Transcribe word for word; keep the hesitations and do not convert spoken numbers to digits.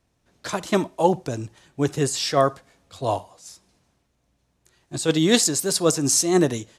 cut him open with his sharp claws. And so to Eustace, this was insanity.